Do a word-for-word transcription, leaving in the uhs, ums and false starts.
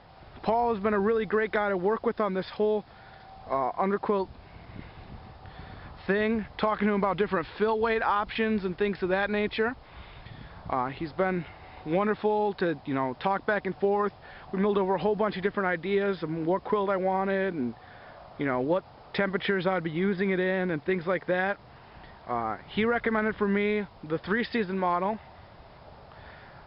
Paul has been a really great guy to work with on this whole uh, underquilt thing, talking to him about different fill weight options and things of that nature. Uh, he's been wonderful to, you know, talk back and forth. We milled over a whole bunch of different ideas of what quilt I wanted and, you know, what temperatures I'd be using it in and things like that. Uh, he recommended for me the three season model.